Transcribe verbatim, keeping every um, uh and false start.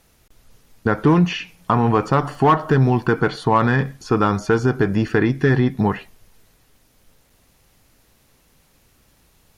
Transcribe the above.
De atunci am învățat foarte multe persoane să danseze pe diferite ritmuri.